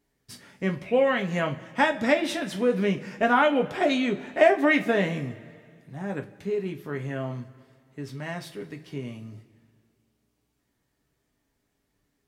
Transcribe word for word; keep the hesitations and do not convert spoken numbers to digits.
imploring him, have patience with me, and I will pay you everything. And out of pity for him, his master, the king,